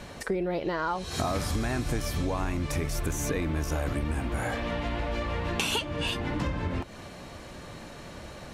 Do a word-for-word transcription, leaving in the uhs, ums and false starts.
screen right now. Osmanthus wine tastes the same as I remember.